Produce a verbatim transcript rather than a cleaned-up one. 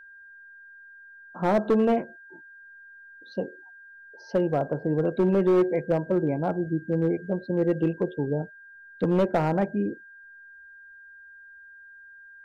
हाँ तुमने सही, सही बात है, सही बात है। तुमने जो एक एग्जांपल दिया ना अभी बीच में, एकदम से मेरे दिल को छू गया। तुमने कहा ना कि